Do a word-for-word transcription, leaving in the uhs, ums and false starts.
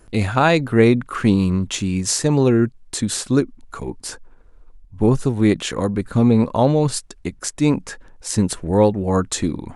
a high-grade cream cheese similar to Slipcote, both of which are becoming almost extinct since World War Two.